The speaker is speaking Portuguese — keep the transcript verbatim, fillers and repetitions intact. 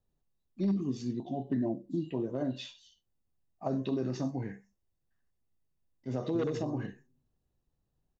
inclusive com opinião intolerante, a intolerância a morrer. Quer dizer, a tolerância a morrer.